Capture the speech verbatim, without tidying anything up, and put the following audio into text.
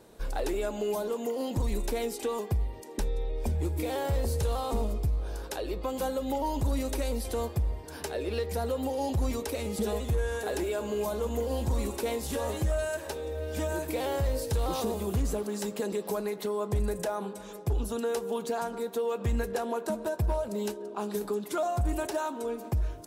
Aliamua lo Mungu, you can't stop, you can't stop. Alipanga lo Mungu, you can't stop. Alileta lo Mungu, you can't stop. Aliamua lo Mungu, you can't stop, you can't stop. Ushajiuliza riziki angekuwa netoa binadamu, pumzi unayovuta angetoa binadamu, hata peponi angecontrol binadamu wengi.